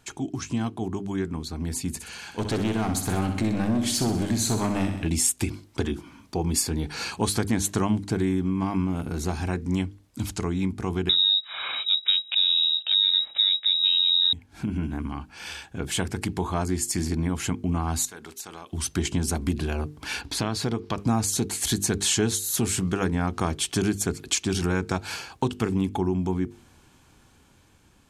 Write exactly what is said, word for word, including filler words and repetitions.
Už nějakou dobu jednou za měsíc otevírám stránky, na nich jsou vylisované listy, tedy pomyslně. Ostatně strom, který mám zahradně v Trojím provedení, nemá. Však taky pochází z ciziny, ovšem u nás se docela úspěšně zabydlel. Psal se rok patnáct set třicet šest, což byla nějaká čtyřicet čtyři léta od první Kolumbovy